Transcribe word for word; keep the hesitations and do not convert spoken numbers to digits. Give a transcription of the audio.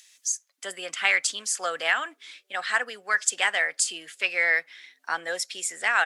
does the entire team slow down? You know, how do we work together to figure um, those pieces out?